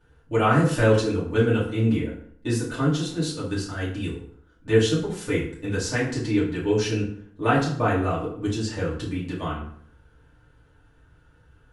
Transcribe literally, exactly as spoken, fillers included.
What I have felt in the women of India is the consciousness of this ideal, their simple faith in the sanctity of devotion lighted by love which is held to be divine.